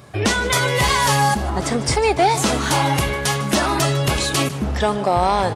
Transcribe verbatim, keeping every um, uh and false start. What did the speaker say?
아, 참 춤이 돼? 그런 건